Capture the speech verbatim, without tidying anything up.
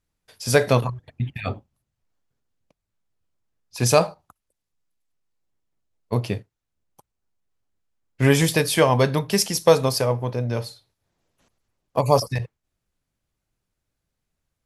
C'est ça que tu es en train de m'expliquer là. C'est ça? Ok. Je voulais juste être sûr, hein. Bah, donc, qu'est-ce qui se passe dans ces Rap Contenders? Enfin, c'est...